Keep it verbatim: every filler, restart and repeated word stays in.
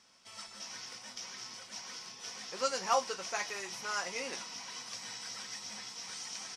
It doesn't help that the fact that it's not hitting him.